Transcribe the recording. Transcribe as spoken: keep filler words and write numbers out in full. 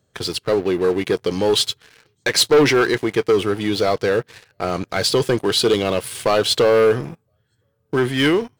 because it's probably where we get the most exposure if we get those reviews out there. Um, I still think we're sitting on a five-star review.